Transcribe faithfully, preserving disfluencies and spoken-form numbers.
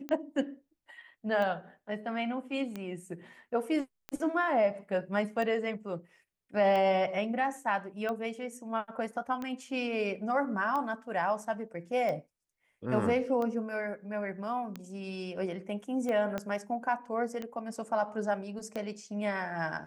Não, mas também não fiz isso. Eu fiz uma época, mas, por exemplo, é, é engraçado. E eu vejo isso uma coisa totalmente normal, natural, sabe por quê? Eu Hum, vejo hoje o meu, meu irmão de. Hoje ele tem quinze anos, mas com quatorze ele começou a falar para os amigos que ele tinha